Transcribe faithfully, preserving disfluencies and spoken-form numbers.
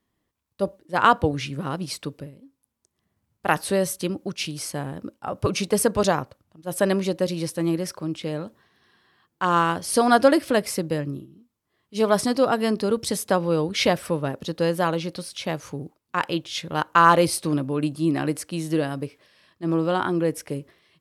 to za A používá výstupy, pracuje s tím, učí se a učíte se pořád. Tam zase nemůžete říct, že jste někde skončil. A jsou natolik flexibilní, že vlastně tu agenturu představují šéfové, protože to je záležitost šéfů a H R istů nebo lidí na lidský zdroje, abych nemluvila anglicky,